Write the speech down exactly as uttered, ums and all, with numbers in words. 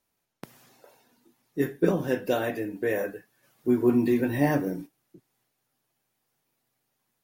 If Bill had died in bed, we wouldn't even have him.